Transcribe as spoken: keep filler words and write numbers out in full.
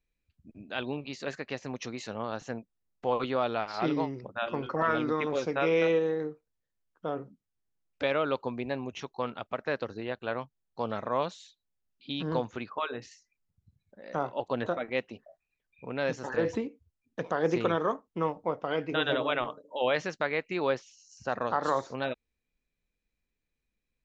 algún guiso, es que aquí hacen mucho guiso, ¿no? Hacen pollo a la algo, o Sí, sea, con al- con algún caldo, no tipo de sé salsa, qué, claro. pero lo combinan mucho con, aparte de tortilla, claro, con arroz y con Mm. frijoles, eh, Ah, o con ta- espagueti, una de esas tres. espagueti, espagueti con Sí. arroz, no, o espagueti No, con no, no, cerdo. bueno, o es espagueti o es arroz, Arroz. una